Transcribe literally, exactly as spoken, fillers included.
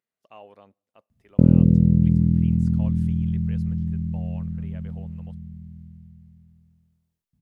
auran, att till och med att liksom prins Carl Philip blev som ett litet barn bredvid honom och